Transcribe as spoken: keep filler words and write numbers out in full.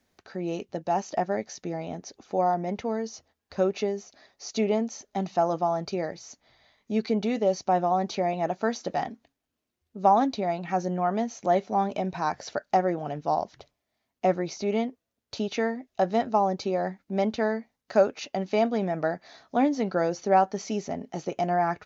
create the best ever experience for our mentors, coaches, students, and fellow volunteers. You can do this by volunteering at a FIRST event. Volunteering has enormous lifelong impacts for everyone involved. Every student, teacher, event volunteer, mentor, coach, and family member learns and grows throughout the season as they interact